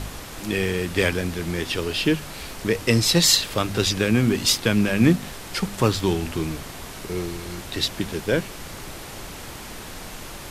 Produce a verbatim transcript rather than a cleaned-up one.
e, değerlendirmeye çalışır ve ensest fantazilerinin ve istemlerinin çok fazla olduğunu e, tespit eder.